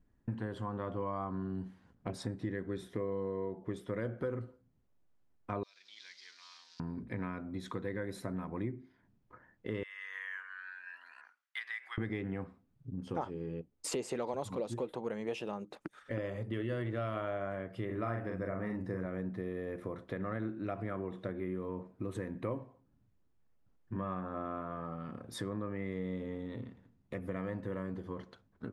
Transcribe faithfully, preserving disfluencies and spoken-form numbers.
Sono andato a, a sentire questo, questo rapper all'Arenila, che è una, è una discoteca che sta a Napoli, e- ed è Gue Pequeno, non so Ah, se sì, sì, lo se conosco, lo conosci. ascolto pure, mi piace tanto. Eh, devo dire la verità che il live è veramente, veramente forte. Non è la prima volta che io lo sento, ma secondo me è veramente, veramente forte.